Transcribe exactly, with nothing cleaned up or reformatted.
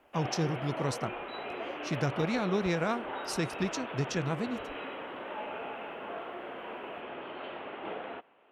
au cerut lucrul ăsta. Și datoria lor era să explice de ce n-a venit.